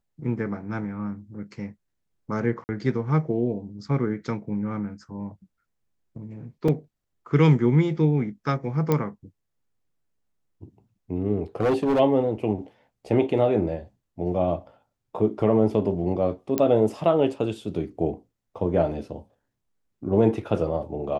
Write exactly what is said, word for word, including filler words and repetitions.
인들 만나면 뭐 이렇게 말을 걸기도 하고 서로 일정 공유하면서 어, 또 그런 묘미도 있다고 하더라고. 음, 그런 식으로 하면은 좀 재밌긴 하겠네. 뭔가 그, 그러면서도 뭔가 또 다른 사랑을 찾을 수도 있고 거기 안에서 로맨틱하잖아, 뭔가.